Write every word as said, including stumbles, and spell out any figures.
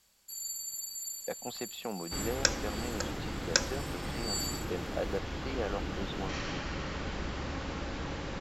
La conception modulaire permet aux utilisateurs de créer un système adapté à leurs besoins.